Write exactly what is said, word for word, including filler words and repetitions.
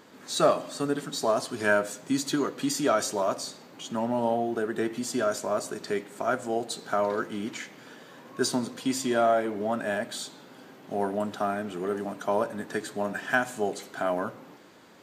So, some of the different slots we have, these two are P C I slots, just normal old everyday P C I slots. They take five volts of power each. This one's a P C I one X, or one times, or whatever you want to call it, and it takes one and a half volts of power.